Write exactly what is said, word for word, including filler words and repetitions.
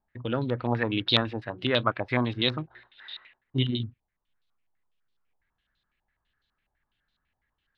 de Colombia, cómo se glitchean cesantías, vacaciones y eso. Y